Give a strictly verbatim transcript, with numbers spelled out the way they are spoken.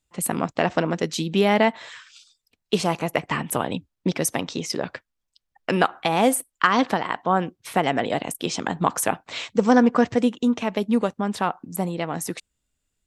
teszem a telefonomat a gé bé er-re, és elkezdek táncolni, miközben készülök. Na ez általában felemeli a rezgésemet maxra. De valamikor pedig inkább egy nyugodt mantra zenére van szükség.